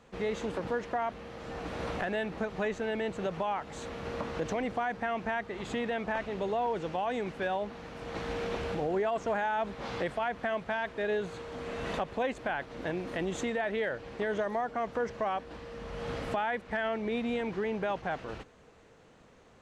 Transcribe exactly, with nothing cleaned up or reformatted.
for first crop, and then put, placing them into the box. The twenty-five pound pack that you see them packing below is a volume fill. Well, we also have a five pound pack that is a place pack, and, and you see that here. Here's our Marcon first crop, five pound medium green bell pepper.